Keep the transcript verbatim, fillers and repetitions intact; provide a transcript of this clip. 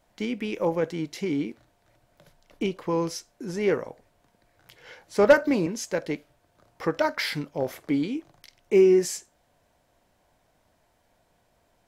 dB over dt equals zero. So that means that the production of B is